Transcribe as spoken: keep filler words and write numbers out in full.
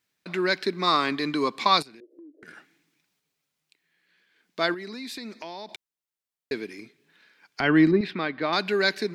directed mind into a positive future. By releasing all positivity, I release my God-directed